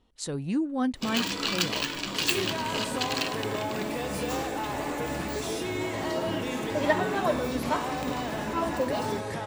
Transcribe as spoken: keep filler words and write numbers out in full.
So you want my tail. 여기다 한 명을 넣어줄까?